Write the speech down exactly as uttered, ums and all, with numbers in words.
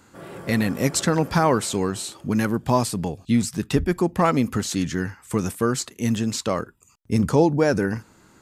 and an external power source whenever possible. Use the typical priming procedure for the first engine start. In cold weather,